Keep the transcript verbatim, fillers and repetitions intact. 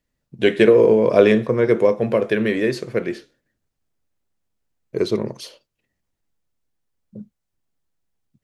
Yo quiero alguien con el que pueda compartir mi vida y ser feliz. Eso nomás.